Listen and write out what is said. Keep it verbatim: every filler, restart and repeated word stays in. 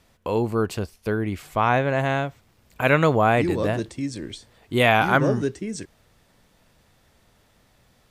over to thirty-five and a half. I don't know why I you did love that. The teasers. Yeah, I love the teaser.